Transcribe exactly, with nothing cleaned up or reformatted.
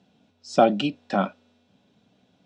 sagita